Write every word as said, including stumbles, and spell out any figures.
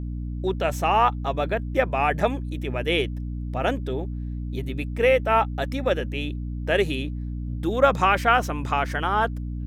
उत सा अवगत्य बाढम् इति वदेत्, परन्तु यदि विक्रेता अतिवदति तर्हि दूरभाषासम्भाषणात्